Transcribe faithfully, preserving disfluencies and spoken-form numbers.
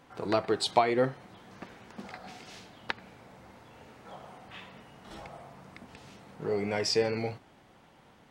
the leopard spider. Really nice animal.